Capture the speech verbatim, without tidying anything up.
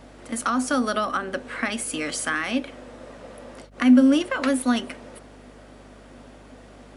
It's also a little on the pricier side. I believe it was like